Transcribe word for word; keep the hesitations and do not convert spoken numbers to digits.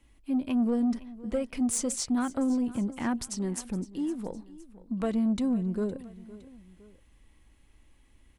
In England, they consist not only in abstinence from evil, but in doing good.